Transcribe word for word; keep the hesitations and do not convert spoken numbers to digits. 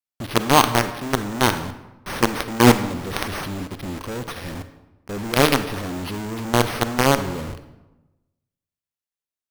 It's a lot hard for him now, since the movement of the system had become clear to him, though the evidence of energy was most familiar.